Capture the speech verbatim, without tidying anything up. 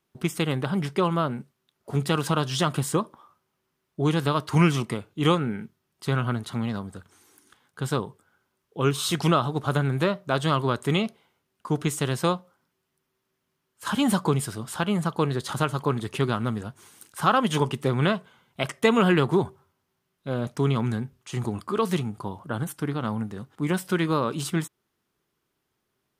오피스텔이 있는데 한 육 개월만 공짜로 살아주지 않겠어? 오히려 내가 돈을 줄게. 이런 제안을 하는 장면이 나옵니다. 그래서 얼씨구나 하고 받았는데 나중에 알고 봤더니 그 오피스텔에서 살인사건이 있어서, 살인사건이죠, 자살사건이죠, 기억이 안 납니다. 사람이 죽었기 때문에 액땜을 하려고 에, 돈이 없는 주인공을 끌어들인 거라는 스토리가 나오는데요. 뭐 이런 스토리가 이십일